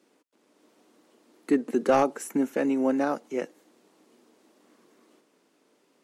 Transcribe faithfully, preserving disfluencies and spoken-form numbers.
Did the dog sniff anyone out yet?